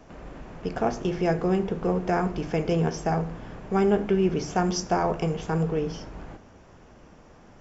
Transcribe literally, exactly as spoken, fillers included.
Because if you're going to go down defending yourself, why not do it with some style and some grace?